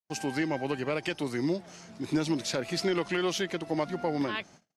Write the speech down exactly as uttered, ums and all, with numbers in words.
του Δήμου από εδώ και πέρα και του Δήμου, με την αίσθηση ότι εξ αρχής είναι η ολοκλήρωση και του κομματιού Παγωμένου.